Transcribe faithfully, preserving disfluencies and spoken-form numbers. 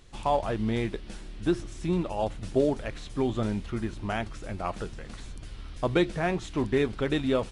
how I made this scene of boat explosion in three ds Max and After Effects. A big thanks to Dave Kadelia